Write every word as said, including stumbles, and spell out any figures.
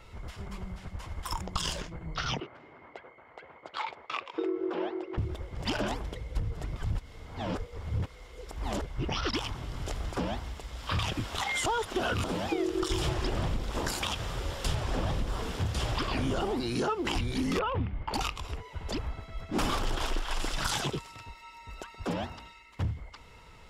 Yum, yum, yum.